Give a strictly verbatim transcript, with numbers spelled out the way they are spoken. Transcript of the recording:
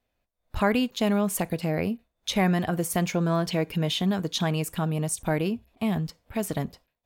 Party General Secretary, Chairman of the Central Military Commission of the Chinese Communist Party, and President.